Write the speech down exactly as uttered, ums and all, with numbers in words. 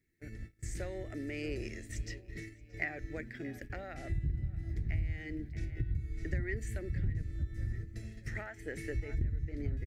so amazed at what comes up, and they're in some kind of process that they've never been in